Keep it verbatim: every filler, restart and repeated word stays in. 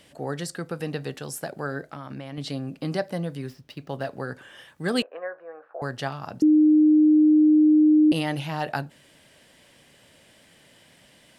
Gorgeous group of individuals that were um, managing in-depth interviews with people that were really interviewing for jobs and had a